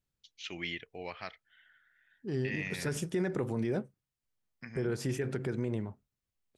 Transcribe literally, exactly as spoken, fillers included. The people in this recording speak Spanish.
subir o bajar. Eh, o sea, Eh, sí tiene profundidad, pero Ujú. sí es cierto que es mínimo.